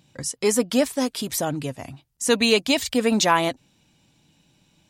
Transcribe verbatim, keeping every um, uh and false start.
is a gift that keeps on giving. So be a gift-giving giant